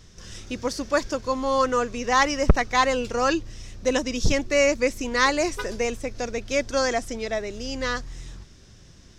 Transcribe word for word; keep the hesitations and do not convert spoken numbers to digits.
Y por supuesto, cómo no olvidar y destacar el rol de los dirigentes vecinales del sector de Quetro, de la señora Adelina,